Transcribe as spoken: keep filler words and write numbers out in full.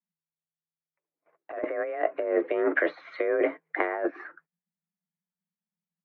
Pedophilia is being pursued as